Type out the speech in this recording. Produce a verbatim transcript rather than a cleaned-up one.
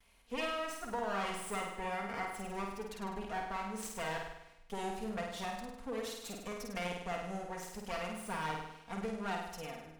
"Here's the boy," said Ben as he lifted Toby up on the step, gave him a gentle push to intimate that he was to get inside, and then left him.